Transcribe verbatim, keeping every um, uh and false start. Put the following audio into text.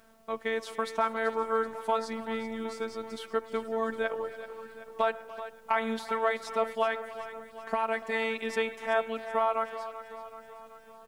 Okay, it's the first time I ever heard fuzzy being used as a descriptive word that way. But I used to write stuff like, product A is a tablet product.